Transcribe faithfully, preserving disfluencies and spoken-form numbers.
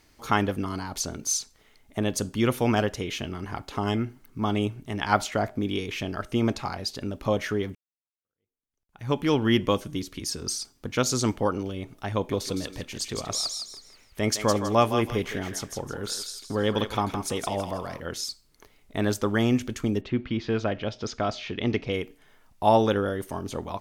kind of non-absence. And it's a beautiful meditation on how time, money, and abstract mediation are thematized in the poetry of. I hope you'll read both of these pieces, but just as importantly, I hope you'll submit pitches to us. Thanks to our lovely Patreon supporters, we're able to compensate all of our writers. And as the range between the two pieces I just discussed should indicate, all literary forms are welcome.